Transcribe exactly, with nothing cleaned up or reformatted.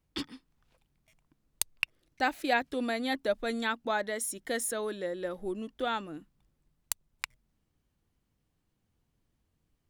Tafiatome nye teƒe nyakpɔ aɖe si kesewo le le Ho nutoa me.